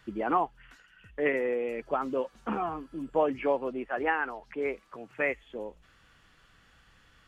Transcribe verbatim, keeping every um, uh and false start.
no? Eh, quando un po' il gioco di Italiano, che confesso